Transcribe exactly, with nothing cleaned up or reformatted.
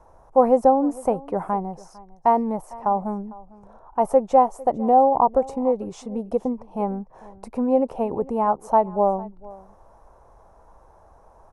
For his own sake, Your Highness, and Miss Calhoun, I suggest that no opportunity should be given him to communicate with the outside world.